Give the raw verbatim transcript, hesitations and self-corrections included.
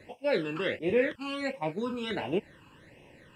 가 있는데 얘를 하나의 바구니에 나눠